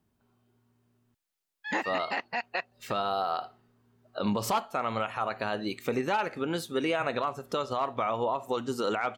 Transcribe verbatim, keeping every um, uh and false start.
ف ف انبسطت انا من الحركه هذيك. فلذلك بالنسبه لي انا جراند ثيفت اوتو أربعة هو افضل جزء لعبت